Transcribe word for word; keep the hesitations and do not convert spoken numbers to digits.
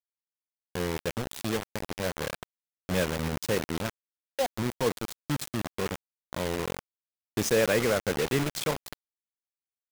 Øh, da hun siger, at det her med at være mental lærer. Ja. Nu får du så tidspunkt på det, og det sagde jeg da ikke i hvert fald. Ja, det er lidt sjovt.